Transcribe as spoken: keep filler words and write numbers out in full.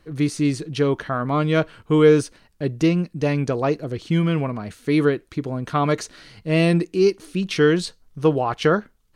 V C's Joe Caramagna, who is a ding-dang delight of a human, one of my favorite people in comics. And it features the Watcher,